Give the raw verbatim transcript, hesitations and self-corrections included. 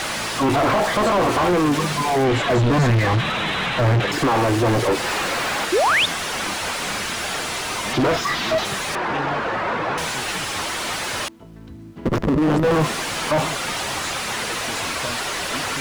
الفترة اللي بتعلم في أسبانيا يعني تسمع مزجمة طبعا بس